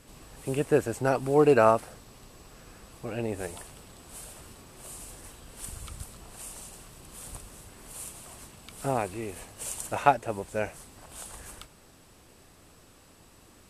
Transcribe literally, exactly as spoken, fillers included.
And get this, it's not boarded up or anything. Ah, geez. The hot tub up there.